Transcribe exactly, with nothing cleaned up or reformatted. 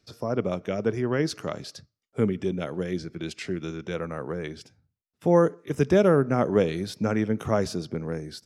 testified about God that he raised Christ, whom he did not raise, if it is true that the dead are not raised. For if the dead are not raised, not even Christ has been raised.